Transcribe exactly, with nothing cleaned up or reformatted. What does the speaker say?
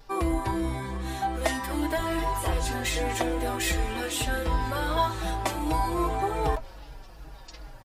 迷途的人在城市中丢失了什么？